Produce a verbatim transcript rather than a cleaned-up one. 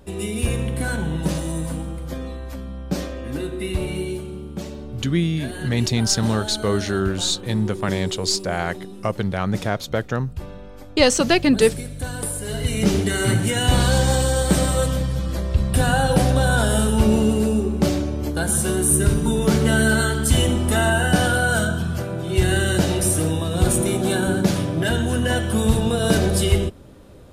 Do we maintain similar exposures in the financial stack up and down the cap spectrum? Yeah, so they can differ.